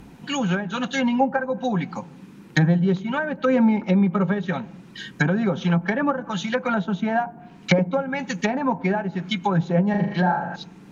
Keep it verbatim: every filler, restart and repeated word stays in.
Incluso, ¿eh? Yo no estoy en ningún cargo público. Desde el diecinueve estoy en mi, en mi profesión. Pero digo, si nos queremos reconciliar con la sociedad, gestualmente tenemos que dar ese tipo de señales claras.